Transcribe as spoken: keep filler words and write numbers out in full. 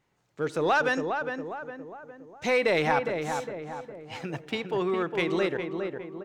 Verse eleven, Verse eleven, eleven, eleven payday happened. And the people who were paid later